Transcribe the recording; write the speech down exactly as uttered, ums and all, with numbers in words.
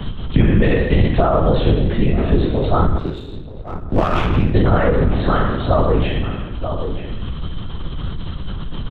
You admit infallible certainty in the physical sciences. Why should you deny it in the science of salvation? salvation.